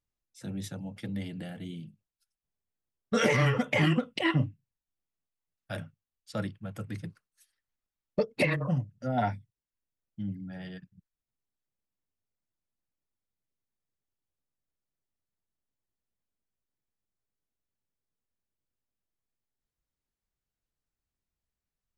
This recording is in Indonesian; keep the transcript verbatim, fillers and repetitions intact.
sebisa mungkin dihindari. Ayo, sorry, batuk dikit. Ah, hmm, ya, ya.